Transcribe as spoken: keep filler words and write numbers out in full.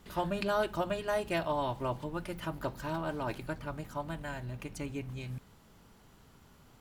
เขาไม่ไล่เขาไม่ไล่แกออกหรอกเพราะว่าแกทำกับข้าวอร่อยแกก็ทำให้เขามานานแล้วแกใจเย็นๆ